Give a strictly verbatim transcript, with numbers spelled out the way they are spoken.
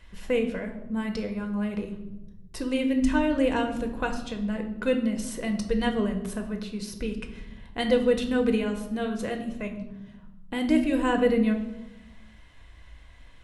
Favor, my dear young lady, to leave entirely out of the question that goodness and benevolence of which you speak, and of which nobody else knows anything, and if you have it in your